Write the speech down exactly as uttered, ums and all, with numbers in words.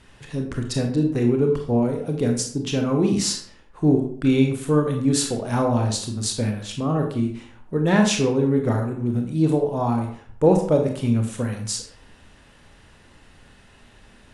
had pretended they would employ against the Genoese, who, being firm and useful allies to the Spanish monarchy, were naturally regarded with an evil eye both by the King of France